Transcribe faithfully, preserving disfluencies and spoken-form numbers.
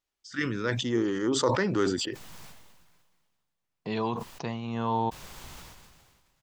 Streams, né? Que eu só tenho dois aqui. Eu tenho